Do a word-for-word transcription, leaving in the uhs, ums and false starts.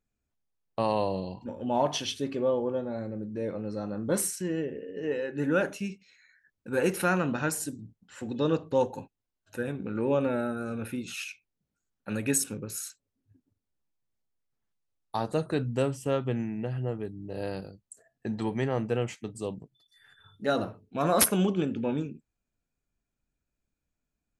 اه. ما ما اقعدش اشتكي بقى واقول انا انا متضايق وانا زعلان. بس آه، دلوقتي بقيت فعلا بحس بفقدان الطاقة. فاهم اللي هو انا مفيش، انا جسم بس. اعتقد ده بسبب ان احنا بن آه، الدوبامين عندنا مش متظبط. جدع، ما انا اصلا مدمن دوبامين.